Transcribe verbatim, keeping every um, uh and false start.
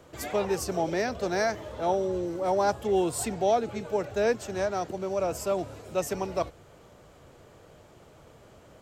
Participando desse momento, né? É um, é um ato simbólico importante, né? Na comemoração da Semana da